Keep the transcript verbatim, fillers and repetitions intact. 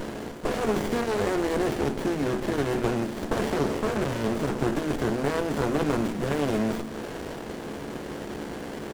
But on still in the initial two-year period, and special hormones are produced in men's and women's brains